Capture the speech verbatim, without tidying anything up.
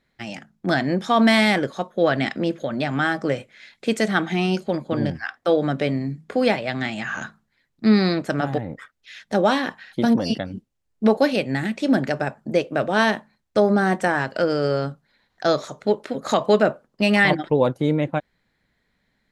ไงอ่ะเหมือนพ่อแม่หรือครอบครัวเนี่ยมีผลอย่างมากเลยที่จะทำให้คนคนหนึ่งอ่ะอืมโตมาเป็นผู้ใหญ่ยังไงอะค่ะอืมสำหรับใช่โบแต่ว่าคิบางทีดเหมือนกันโบก็เห็นนะที่เหมือนกับแบบเด็กแบบว่าโตมาจากเออเออขอพูดพูดขอพูดแบบง่ายๆเนาะ ครอบครัวที่ไม่ค่อย